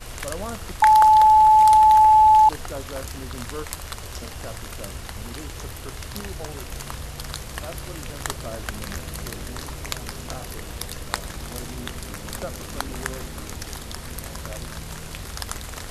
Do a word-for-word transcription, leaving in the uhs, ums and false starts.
But I want us to this digression is in verse chapter seven, and it is to pursue holiness. That's what he's emphasizing in this passage. Uh, what it means to be separate from the world.